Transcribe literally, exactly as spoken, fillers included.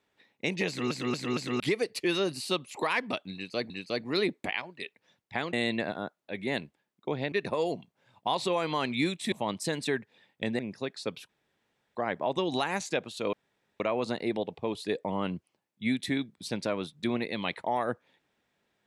and just listen, listen, listen, give it to the subscribe button. Just like, just like really pound it, pound. And uh, again, go ahead and hit home. Also, I'm on YouTube on Censored, and then click subscribe. Although last episode, but I wasn't able to post it on YouTube since I was doing it in my car.